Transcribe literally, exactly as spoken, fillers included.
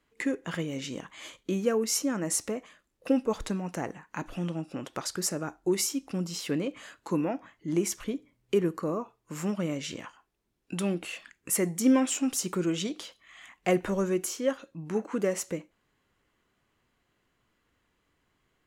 que réagir. Et il y a aussi un aspect comportemental à prendre en compte, parce que ça va aussi conditionner comment l'esprit et le corps vont réagir. Donc, cette dimension psychologique, elle peut revêtir beaucoup d'aspects.